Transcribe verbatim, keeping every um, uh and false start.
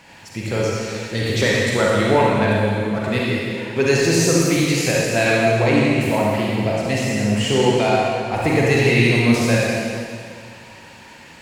It's because they can change it to wherever you want and then look like an idiot. But there's just some feature sets there and the way that you find people that's missing. And I'm sure that, I think I did hear Elon Musk said,